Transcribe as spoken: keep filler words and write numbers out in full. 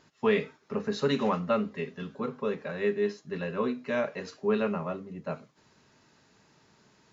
Fue profesor y comandante del Cuerpo de Cadetes de la Heroica Escuela Naval Militar.